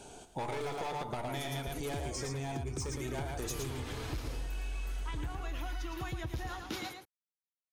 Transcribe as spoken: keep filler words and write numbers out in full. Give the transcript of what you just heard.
Horrelakoak barne energia izenean biltzen dira testu.